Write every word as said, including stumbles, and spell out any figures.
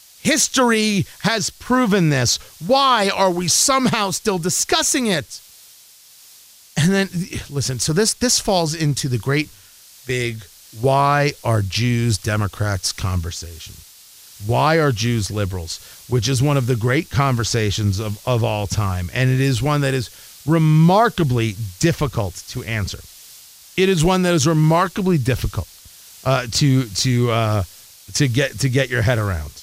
History has proven this. Why are we somehow still discussing it? And then, listen, so this this falls into the great big why are Jews Democrats conversation. Why are Jews liberals? Which is one of the great conversations of, of all time. And it is one that is remarkably difficult to answer. It is one that is remarkably difficult uh, to to uh, to get to get your head around.